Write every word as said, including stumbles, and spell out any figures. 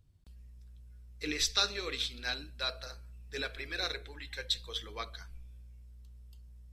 El estadio original data de la Primera República Checoslovaca.